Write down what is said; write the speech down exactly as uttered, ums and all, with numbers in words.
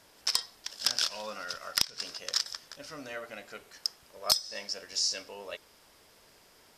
And that's all in our, our cooking kit. And from there we're going to cook a lot of things that are just simple, like